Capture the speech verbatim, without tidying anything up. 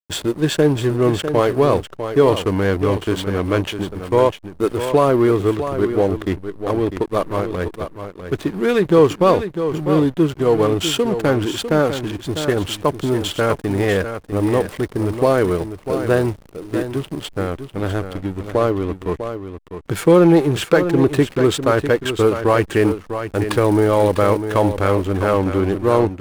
that this engine runs quite well. You also may have noticed, and I mentioned it before, that the flywheel's a little bit wonky. I will put that right later. But it really goes well. It really does go well, and sometimes it starts, as you can see, I'm stopping and starting here, and I'm not flicking the flywheel, but then it doesn't start, and I have to give the flywheel a push. Before any Inspector Meticulous type experts write in and tell me all about compounds and how I'm doing it wrong,